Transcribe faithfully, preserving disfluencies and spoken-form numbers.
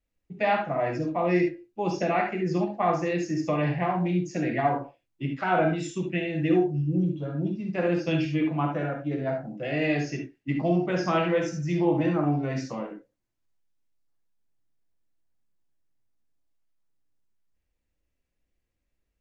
um pé atrás. Eu falei, pô, será que eles vão fazer essa história realmente ser legal? E, cara, me surpreendeu muito. É muito interessante ver como a terapia ali acontece e como o personagem vai se desenvolvendo ao longo da história.